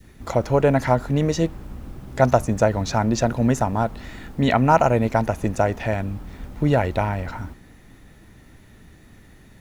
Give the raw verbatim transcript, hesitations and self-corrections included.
ขอโทษด้วยนะคะคือนี่ไม่ใช่การตัดสินใจของฉันดิฉันคงไม่สามารถมีอำนาจอะไรในการตัดสินใจแทนผู้ใหญ่ได้ค่ะ